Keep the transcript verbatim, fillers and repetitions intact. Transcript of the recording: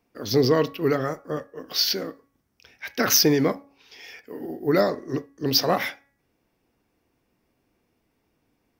غزنزرت ولا حتى السينما ولا المسرح.